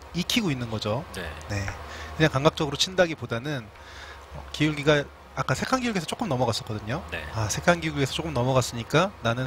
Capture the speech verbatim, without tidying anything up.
익히고 있는 거죠. 네. 네. 그냥 감각적으로 친다기보다는 기울기가 아까 색한 기울기에서 조금 넘어갔었거든요. 네. 아, 색한 기울기에서 조금 넘어갔으니까 나는